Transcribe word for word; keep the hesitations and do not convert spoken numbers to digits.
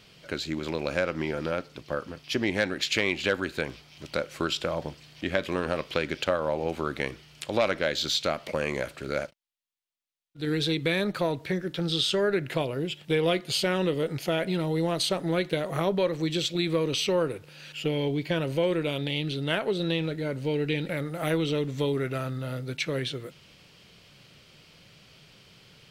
because he was a little ahead of me on that department. Jimi Hendrix changed everything with that first album. You had to learn how to play guitar all over again. A lot of guys just stopped playing after that. There is a band called Pinkerton's Assorted Colors. They like the sound of it. In fact, you know, we want something like that. How about if we just leave out assorted? So we kind of voted on names, and that was the name that got voted in, and I was outvoted on uh, the choice of it.